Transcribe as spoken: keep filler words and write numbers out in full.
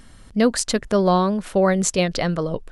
Noakes took the long, foreign-stamped envelope.